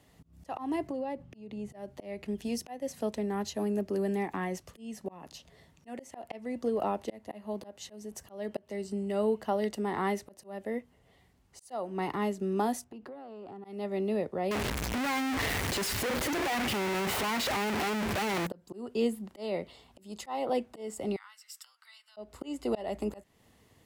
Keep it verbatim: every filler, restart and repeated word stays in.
To all my blue-eyed beauties out there confused by this filter not showing the blue in their eyes, please watch. Notice how every blue object I hold up shows its color, but there's no color to my eyes whatsoever? So, my eyes must be gray, and I never knew it, right? Yeah, just flip to the back camera, flash on, and bam, the blue is there. If you try it like this and your eyes are still gray though, please do it. I think that's